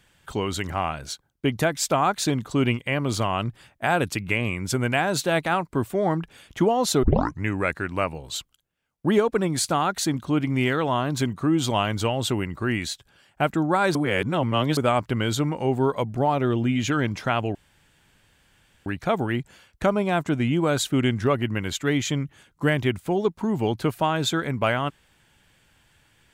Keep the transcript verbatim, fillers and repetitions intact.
closing highs. Big tech stocks, including Amazon, added to gains, and the Nasdaq outperformed to also new record levels. Reopening stocks, including the airlines and cruise lines, also increased after rising among us with optimism over a broader leisure and travel recovery coming after the U S Food and Drug Administration granted full approval to Pfizer and BioNTech